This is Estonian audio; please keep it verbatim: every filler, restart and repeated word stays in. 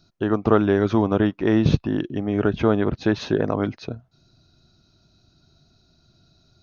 ei kontrolli ega suuna riik Eesti immigratsiooniprotsessi enam üldse.